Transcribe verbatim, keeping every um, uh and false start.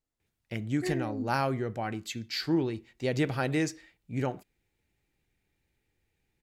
And you can allow your body to truly, the idea behind it is you don't